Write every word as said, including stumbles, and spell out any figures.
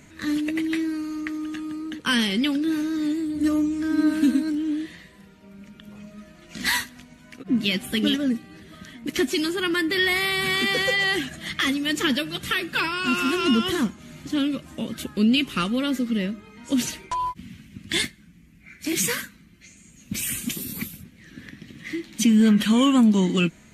안녕. 아, 안녕은. 안녕은. 예승이. 빨리, 빨리. 같이 있는 사람 만들래? 아니면 자전거 탈까? 아, 자전거 못 타. 자전거, 어, 저, 언니 바보라서 그래요. 어, 됐어? 지금 겨울왕국을